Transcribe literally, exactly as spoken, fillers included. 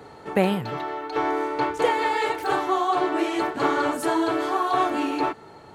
Band.